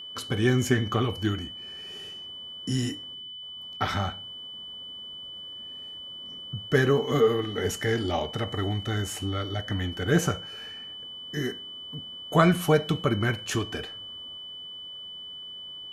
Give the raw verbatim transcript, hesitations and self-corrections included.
experiencia en Call of Duty. Y, ajá. Pero uh, es que la otra pregunta es la, la que me interesa. Eh, ¿Cuál fue tu primer shooter?